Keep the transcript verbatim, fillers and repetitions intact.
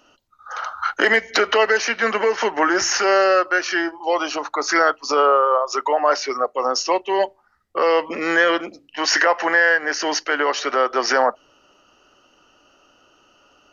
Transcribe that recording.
Еми, той беше един добър футболист, беше водещ в класирането за, за голмайстор на първенството. Не, до сега поне не са успели още да, да вземат